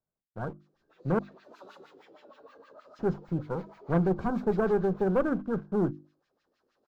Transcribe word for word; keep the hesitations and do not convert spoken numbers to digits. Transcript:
right? Most people, when they come together, they say, what is this fruit?